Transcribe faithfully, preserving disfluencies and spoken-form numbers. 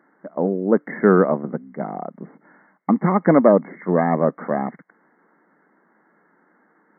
elixir of the gods. I'm talking about Strava Craft.